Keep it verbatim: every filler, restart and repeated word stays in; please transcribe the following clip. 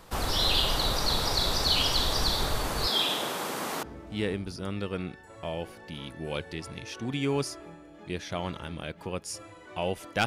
Hier im Besonderen auf die Walt Disney Studios. Wir schauen einmal kurz auf das